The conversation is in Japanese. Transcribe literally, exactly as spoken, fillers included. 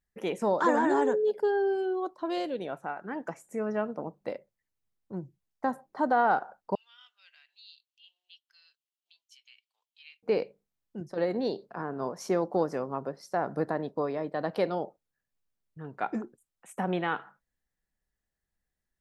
そう、あるあるある。ニンニクを食べるにはさ、なんか必要じゃんと思って。うん。た、ただ、ごま油にニンニクミンチでこう入れて、うん、それにあの塩麹をまぶした豚肉を焼いただけの、なんか、スタミナ